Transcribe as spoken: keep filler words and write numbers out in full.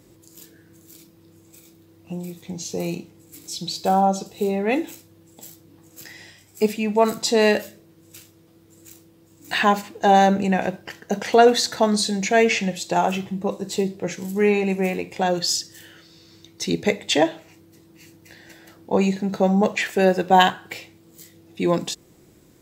And you can see some stars appearing. If you want to have, um, you know, a, a close concentration of stars, you can put the toothbrush really, really close to your picture. Or you can come much further back if you want to.